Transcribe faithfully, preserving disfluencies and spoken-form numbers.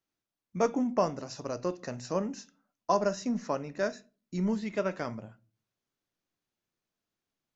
Va compondre sobretot cançons, obres simfòniques i música de cambra.